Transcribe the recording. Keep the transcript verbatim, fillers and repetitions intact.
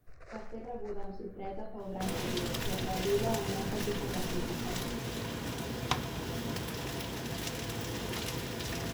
Va ser rebuda amb sorpresa pel gran públic i aplaudida amb èmfasi per la crítica.